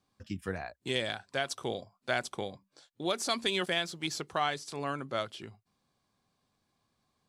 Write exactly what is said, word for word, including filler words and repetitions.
lucky for that. Yeah, that's cool. That's cool. What's something your fans would be surprised to learn about you?